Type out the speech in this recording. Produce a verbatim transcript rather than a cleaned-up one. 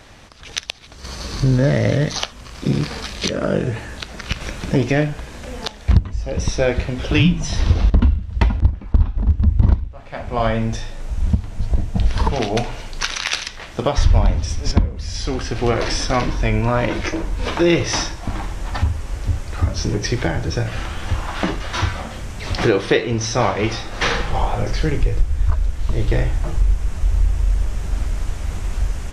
There you go. There you go. So it's a complete blackout blind for the bus blind. So it sort of works something like this. Doesn't look too bad, does it? But it'll fit inside. Oh, that looks really good. There you go.